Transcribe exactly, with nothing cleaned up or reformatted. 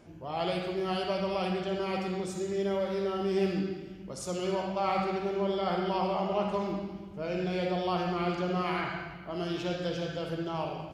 وعليكم يا عباد الله بجماعة المسلمين وإمامهم والسمع والطاعة لمن ولاه الله أمركم، فإن يد الله مع الجماعة، ومن شد شد في النار.